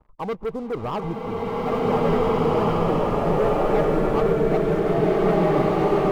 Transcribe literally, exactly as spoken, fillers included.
আমার প্রচন্ড রাগ হচ্ছে।